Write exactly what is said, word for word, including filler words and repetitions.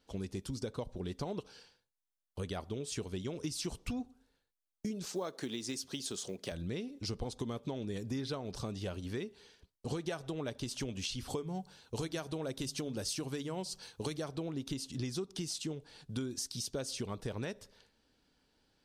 qu'on était tous d'accord pour l'étendre. Regardons, surveillons, et surtout, une fois que les esprits se seront calmés, je pense que maintenant on est déjà en train d'y arriver, regardons la question du chiffrement, regardons la question de la surveillance, regardons les, que- les autres questions de ce qui se passe sur Internet.